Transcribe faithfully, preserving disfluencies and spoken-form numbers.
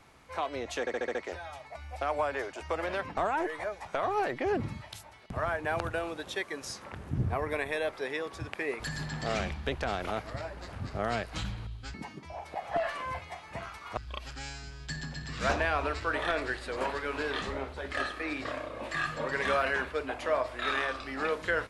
Caught me a chicken. Now what do I do? Just put them in there? All right. There you go. All right, good. All right, now we're done with the chickens. Now we're gonna head up the hill to the pigs. All right, big time, huh? All right. All right. Right now, they're pretty hungry, so what we're gonna do is we're gonna take this feed, and we're gonna go out here and put in a trough. You're gonna have to be real careful.